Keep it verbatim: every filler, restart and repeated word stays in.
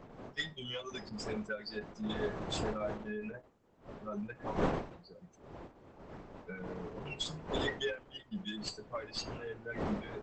Tek dünyada da kimsenin tercih ettiği şey haline halinde kalmamak lazım. Ee, onun için Airbnb gibi, işte paylaşımlı evler gibi